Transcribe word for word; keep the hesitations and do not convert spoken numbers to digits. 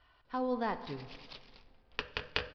How will that do?